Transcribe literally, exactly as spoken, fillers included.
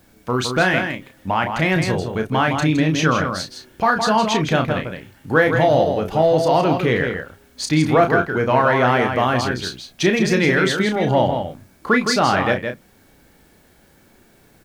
First Bank, Mike Tanzel with My Team Insurance, Parts Auction Company, Greg Hall with Hall's Auto Care, Steve Ruckert with R A I Advisors, Jennings and Ayers Funeral Home, Creekside at